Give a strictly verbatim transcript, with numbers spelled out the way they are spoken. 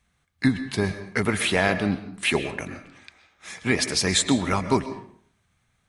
Ute över fjärden, fjorden, reste sig stora bull.